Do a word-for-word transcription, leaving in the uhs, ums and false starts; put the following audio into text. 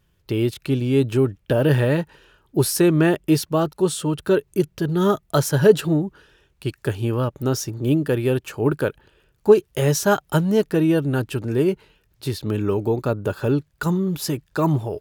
Stage के लिए जो डर है उससे मैं इस बात को सोच कर इतना असहज हूँ कि कहीं वह अपना सिंगिंग करियर छोड़ कर कोई ऐसा अन्य करियर न चुन ले जिसमें लोगों का दखल कम से कम हो।